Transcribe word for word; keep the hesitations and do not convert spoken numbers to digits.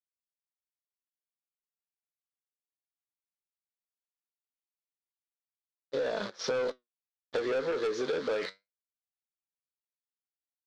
Yeah. So, have you ever visited like